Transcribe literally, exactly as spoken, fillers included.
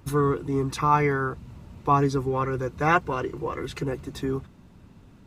over the entire bodies of water that that body of water is connected to.